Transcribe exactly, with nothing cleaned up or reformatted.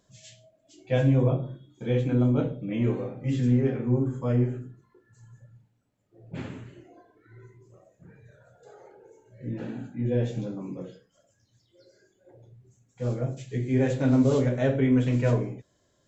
क्या नहीं होगा, रेशनल नंबर नहीं होगा, इसलिए रूट फाइव इरेशनल नंबर क्या होगा, एक इरेशनल नंबर हो गया। एफ रिमेशन क्या होगी,